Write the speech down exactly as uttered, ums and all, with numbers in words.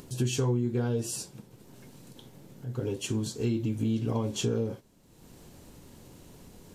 To show you guys, I'm gonna choose A D V launcher.